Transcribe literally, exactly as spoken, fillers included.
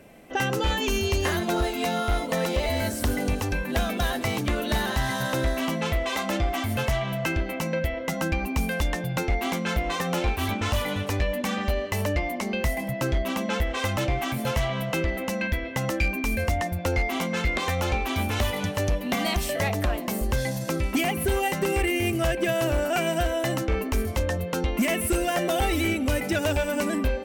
Kamoyi Kamoyongo Yesu Loma Mijula Next Records. Yesu aduri ngojo Yesu amoyi ngojo